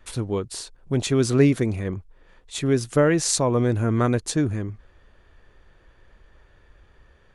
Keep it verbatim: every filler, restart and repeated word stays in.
Afterwards, when she was leaving him, she was very solemn in her manner to him.